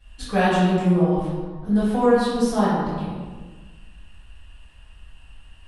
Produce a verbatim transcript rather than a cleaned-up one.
gradually drew off, and the forest was silent again.